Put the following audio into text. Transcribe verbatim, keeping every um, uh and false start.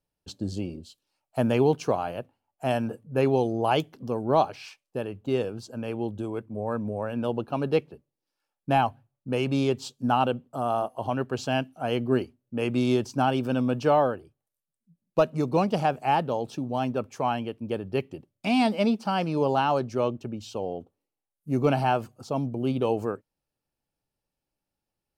this disease, and they will try it, and they will like the rush that it gives, and they will do it more and more, and they'll become addicted. Now, maybe it's not a uh, one hundred percent, I agree. Maybe it's not even a majority. But you're going to have adults who wind up trying it and get addicted. And anytime you allow a drug to be sold, you're going to have some bleed over